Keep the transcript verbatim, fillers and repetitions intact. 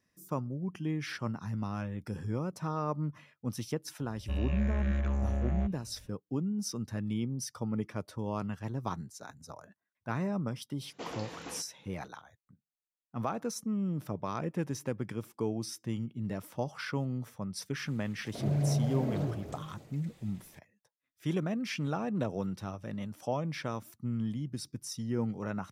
vermutlich schon einmal gehört haben und sich jetzt vielleicht wundern, warum das für uns Unternehmenskommunikatoren relevant sein soll. Daher möchte ich kurz herleiten. Am weitesten verbreitet ist der Begriff Ghosting in der Forschung von zwischenmenschlichen Beziehungen im privaten Umfeld. Viele Menschen leiden darunter, wenn in Freundschaften, Liebesbeziehungen oder nach